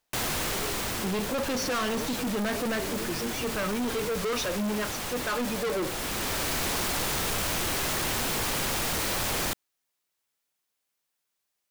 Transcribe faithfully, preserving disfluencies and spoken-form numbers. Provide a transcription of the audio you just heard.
Il est professeur à l'Institut de mathématiques Jules Chaparu, rive gauche à l'Université Paris-Diderot.